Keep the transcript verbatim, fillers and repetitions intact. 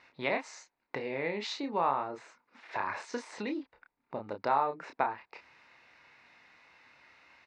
Yes, there she was, fast asleep on the dog's back.